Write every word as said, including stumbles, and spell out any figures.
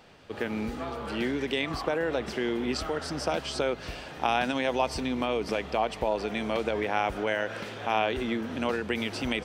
Can view the games better, like through esports and such. So, uh, and then we have lots of new modes, like dodgeball is a new mode that we have where uh, you, in order to bring your teammates